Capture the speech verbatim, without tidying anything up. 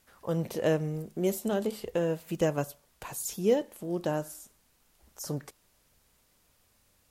Und ähm, mir ist neulich äh, wieder was passiert, wo das zum